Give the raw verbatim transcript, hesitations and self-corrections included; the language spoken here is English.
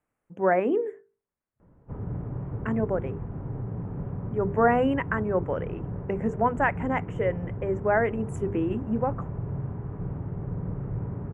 brain and your body. Your brain and your body. Because once that connection is where it needs to be, you are